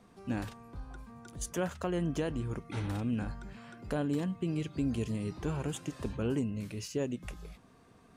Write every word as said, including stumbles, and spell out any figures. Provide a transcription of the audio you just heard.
Nah, setelah kalian jadi huruf enam, nah kalian pinggir-pinggirnya itu harus ditebelin ya guys ya, di